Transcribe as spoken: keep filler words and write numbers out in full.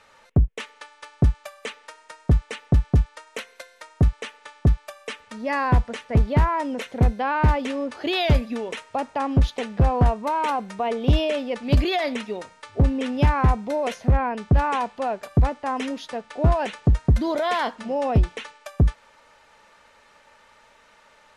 Я постоянно страдаю хренью, потому что голова болеет мигренью. У меня обосран тапок, потому что кот дурак мой.